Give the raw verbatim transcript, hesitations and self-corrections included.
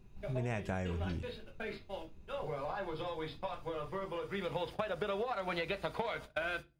ไม่แน่ใจว่ะพี่ Well, I was always taught where a verbal agreement holds quite a bit of water when you get to court. Uh,